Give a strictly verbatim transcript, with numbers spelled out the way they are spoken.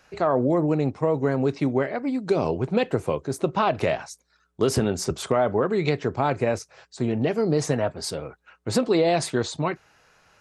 Take our award-winning program with you wherever you go with MetroFocus, the podcast. Listen and subscribe wherever you get your podcasts so you never miss an episode. Or simply ask your smart